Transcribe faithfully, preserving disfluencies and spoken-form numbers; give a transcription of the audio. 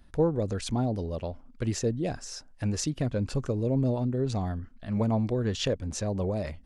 Poor Brother smiled a little, but he said yes, and the sea captain took the little mill under his arm and went on board his ship and sailed away.